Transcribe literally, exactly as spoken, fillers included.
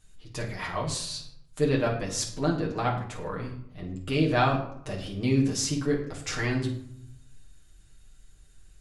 He took a house, fitted up a splendid laboratory, and gave out that he knew the secret of trans